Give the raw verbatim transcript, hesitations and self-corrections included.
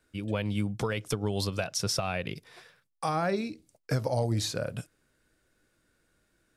when you break the rules of that society? I have always said